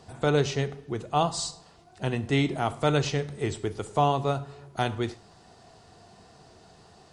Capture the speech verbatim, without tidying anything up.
fellowship with us, and indeed our fellowship is with the Father and with